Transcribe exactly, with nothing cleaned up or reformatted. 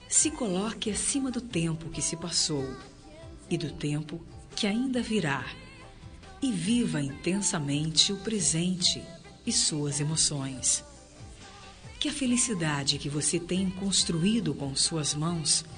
Se coloque acima do tempo que se passou e do tempo que ainda virá e viva intensamente o presente e suas emoções. Que a felicidade que você tem construído com suas mãos